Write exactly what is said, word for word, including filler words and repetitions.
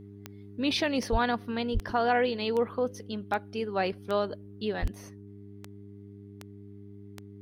Mission is one of many Calgary neighborhoods impacted by flood events.